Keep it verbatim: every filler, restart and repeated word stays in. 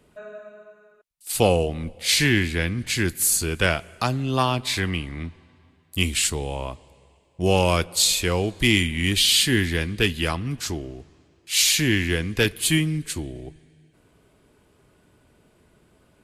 奉至仁至慈的安拉之名，你说：我求避于世人的养主，世人的君主。